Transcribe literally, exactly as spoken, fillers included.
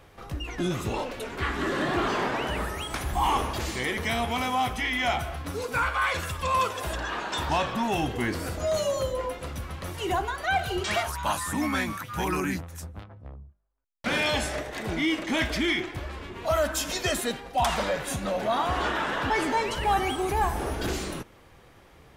Uvo. A, Erika voleva anche io. Udawaj stąd! Padłbyś. Irana Marita. Spasumenk polorit. Jest i kaczy. Ora, çiki deset padlec nova. Bazdan çıkar gura.